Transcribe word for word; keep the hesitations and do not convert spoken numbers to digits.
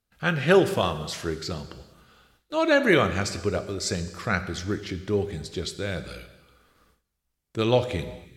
And hill farmers, for example. Not everyone has to put up with the same crap as Richard Dawkins just there, though. The lock-in.